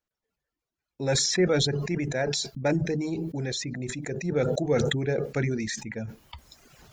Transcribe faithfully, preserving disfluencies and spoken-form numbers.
Les seves activitats van tenir una significativa cobertura periodística.